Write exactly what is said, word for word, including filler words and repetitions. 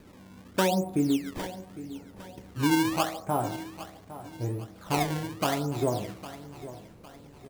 Tom Phillips, Lim Hak Tai, and Han Tan Juan.